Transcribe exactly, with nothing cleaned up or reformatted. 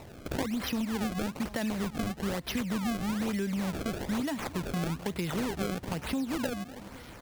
Tradition d'Iris sud-américaine qui a tué début juillet le lion crocodile, spécimen protégé aux fractions Zodog.